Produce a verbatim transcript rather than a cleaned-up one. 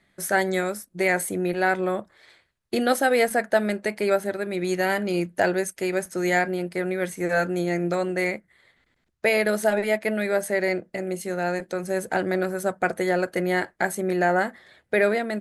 años de asimilarlo y no sabía exactamente qué iba a hacer de mi vida, ni tal vez qué iba a estudiar, ni en qué universidad, ni en dónde, pero sabía que no iba a ser en, en mi ciudad, entonces al menos esa parte ya la tenía asimilada, pero obviamente